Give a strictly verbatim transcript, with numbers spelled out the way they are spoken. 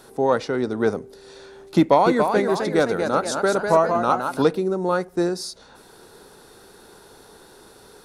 before I show you the rhythm. Keep all, Keep your, all fingers your fingers together, together not, not spread, spread apart, apart, not, not flicking them like this.